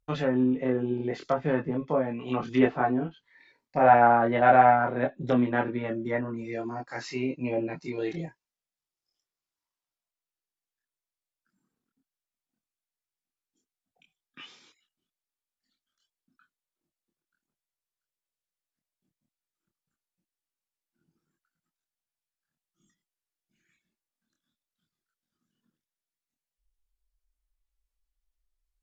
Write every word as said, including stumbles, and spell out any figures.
el, el espacio de tiempo en unos diez años para llegar a re- dominar bien, bien un idioma casi nivel nativo, diría.